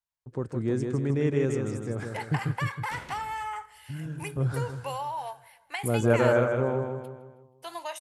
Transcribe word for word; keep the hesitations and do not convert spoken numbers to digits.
Pro português e pro mineirês ao mesmo tempo. Muito bom. Mas, Mas era, era bom.